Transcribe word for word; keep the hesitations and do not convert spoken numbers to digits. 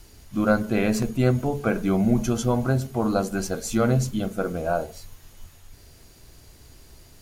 Durante ese tiempo perdió muchos hombres por las deserciones y enfermedades.